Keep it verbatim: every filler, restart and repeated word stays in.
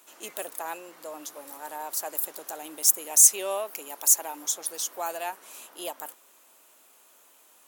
I per tant, doncs, bueno, ara s'ha de fer tota la investigació, que ja passarà a Mossos d'Esquadra i a partir